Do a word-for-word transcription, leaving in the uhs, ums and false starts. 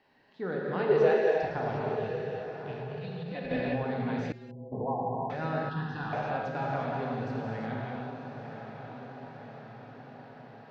Kira, mine is added to how I live. I look at it in the morning and I see, well, it checks out. That's about how I'm feeling this morning. I'm